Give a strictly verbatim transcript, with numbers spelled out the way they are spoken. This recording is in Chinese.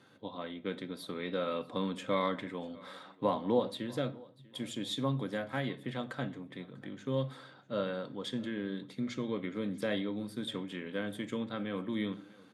做好一个这个所谓的朋友圈儿这种网络，其实在就是西方国家，它也非常看重这个。比如说，呃，我甚至听说过，比如说你在一个公司求职，但是最终他没有录用